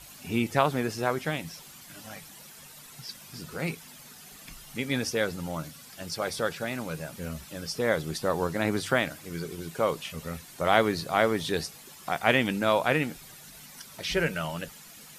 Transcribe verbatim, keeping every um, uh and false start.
he tells me this is how he trains. And I'm like, this, this is great. Meet me in the stairs in the morning. And so I start training with him yeah. in the stairs. We start working. He was a trainer. He was a, he was a coach. Okay. But I was I was just I, I didn't even know. I didn't. Even, I should have known.